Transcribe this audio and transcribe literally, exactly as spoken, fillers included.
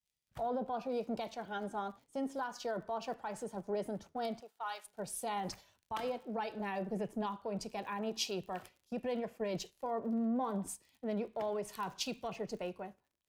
all the butter you can get your hands on. Since last year, butter prices have risen twenty-five percent. Buy it right now because it's not going to get any cheaper. Keep it in your fridge for months and then you always have cheap butter to bake with.